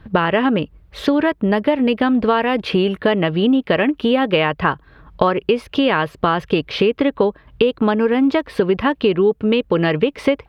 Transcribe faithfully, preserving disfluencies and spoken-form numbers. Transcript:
बारह में सूरत नगर निगम द्वारा झील का नवीनीकरण किया गया था और इसके आसपास के क्षेत्र को एक मनोरंजक सुविधा के रूप में पुनर्विकसित